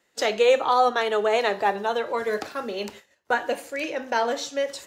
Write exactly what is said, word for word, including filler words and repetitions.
I gave all of mine away and I've got another order coming, but the free embellishment